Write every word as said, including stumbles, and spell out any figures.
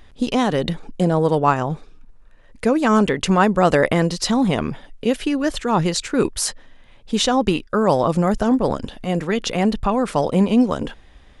He added, in a little while, "Go yonder to my brother, and tell him, if he withdraw his troops, he shall be Earl of Northumberland, and rich and powerful in England."